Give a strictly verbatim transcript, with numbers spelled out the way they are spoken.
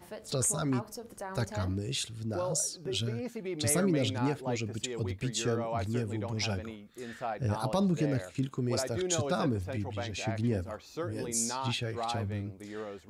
Czasami taka myśl w nas, że czasami nasz gniew może być odbiciem gniewu Bożego. A Pan Bóg jednak w kilku miejscach czytamy w Biblii, że się gniewa. Więc dzisiaj chciałbym